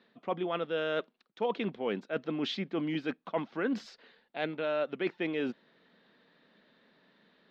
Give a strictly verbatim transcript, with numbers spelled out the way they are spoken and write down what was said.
probably one of the talking points at the Mushito Music Conference. And uh, the big thing is